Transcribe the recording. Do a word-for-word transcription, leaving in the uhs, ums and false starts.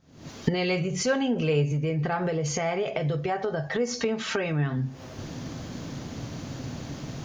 Nelle edizioni inglesi di entrambe le serie è doppiato da Crispin Freeman.